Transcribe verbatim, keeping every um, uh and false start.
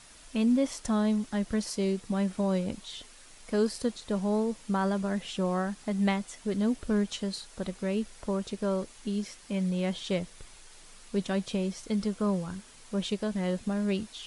In this time I pursued my voyage, coasted the whole Malabar shore, and met with no purchase but a great Portugal East India ship, which I chased into Goa, where she got out of my reach.